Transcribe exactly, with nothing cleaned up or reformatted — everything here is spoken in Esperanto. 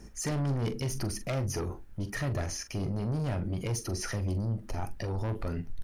Se mi ne estus edzo, mi kredas, ke neniam mi estus reveninta Eŭropon.